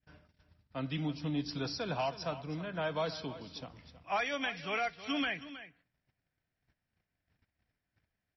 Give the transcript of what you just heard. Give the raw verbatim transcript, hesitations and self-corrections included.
Անդիմությունից լսել հարցադրումներ նաև այս ուղղությամբ։ Այո, մենք զորակցում ենք